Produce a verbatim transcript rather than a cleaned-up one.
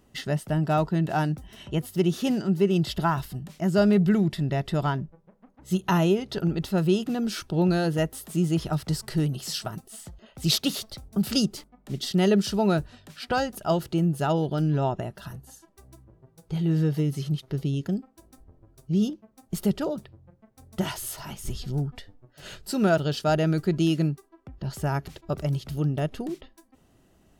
Schwestern gaukelnd an. Jetzt will ich hin und will ihn strafen. Er soll mir bluten, der Tyrann. Sie eilt und mit verwegenem Sprunge setzt sie sich auf des Königs Schwanz. Sie sticht und flieht mit schnellem Schwunge, stolz auf den sauren Lorbeerkranz. Der Löwe will sich nicht bewegen. Wie? Ist er tot? Das heiß ich Wut. Zu mörderisch war der Mücke Degen, doch sagt, ob er nicht Wunder tut?